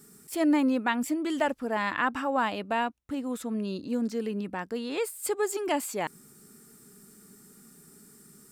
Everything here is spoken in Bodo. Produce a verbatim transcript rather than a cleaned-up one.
चेन्नाईनि बांसिन बिल्डारफोरा आबहावा एबा फैगौ समनि इयुन जोलैनि बागै एसेबो जिंगा सिया!